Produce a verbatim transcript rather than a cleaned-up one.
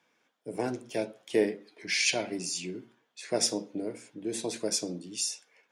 vingt-quatre quai de Charézieux, soixante-neuf, deux cent soixante-dix